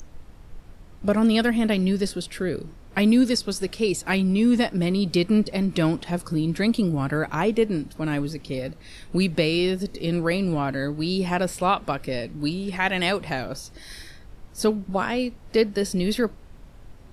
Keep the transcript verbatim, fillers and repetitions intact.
But on the other hand, I knew this was true. I knew this was the case. I knew that many didn't and don't have clean drinking water. I didn't when I was a kid. We bathed in rainwater. We had a slop bucket. We had an outhouse. So why did this news report